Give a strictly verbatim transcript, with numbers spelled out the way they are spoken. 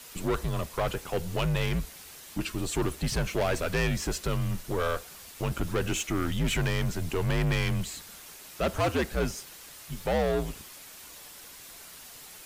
was working on a project called OneName, which was a sort of decentralized identity system where one could register usernames and domain names. That project has evolved